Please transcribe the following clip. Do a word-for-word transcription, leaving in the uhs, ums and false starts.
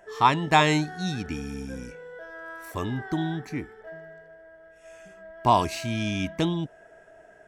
邯郸驿里逢冬至，抱膝登